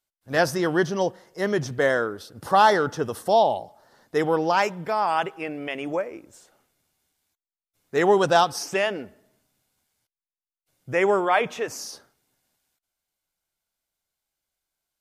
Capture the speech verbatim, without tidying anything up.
And as the original image bearers, prior to the fall, they were like God in many ways. They were without sin. They were righteous.